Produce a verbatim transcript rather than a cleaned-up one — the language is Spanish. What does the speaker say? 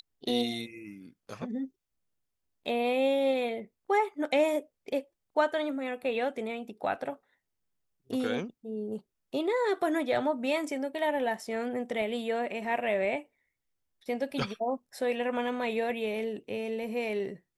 Y Y, ajá, ujú, él, pues, no, es, es cuatro años mayor que yo, tiene veinticuatro. Y, ok. y, y nada, pues nos llevamos bien. Siento que la relación entre él y yo es al revés. Siento que yo soy la hermana mayor y él, él es el